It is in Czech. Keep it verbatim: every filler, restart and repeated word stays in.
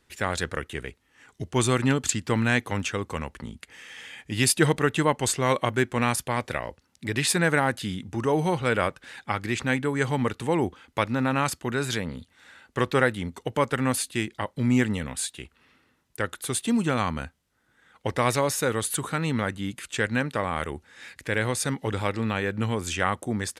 Chtáře protivy. Upozornil přítomné Končel Konopník. Jistě ho protiva poslal, aby po nás pátral. Když se nevrátí, budou ho hledat a když najdou jeho mrtvolu, padne na nás podezření. Proto radím k opatrnosti a umírněnosti. Tak co s tím uděláme? Otázal se rozcuchaný mladík v černém taláru, kterého jsem odhadl na jednoho z žáků mistra